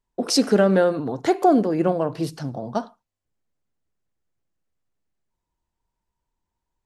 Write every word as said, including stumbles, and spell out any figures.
혹시 그러면 뭐 태권도 이런 거랑 비슷한 건가?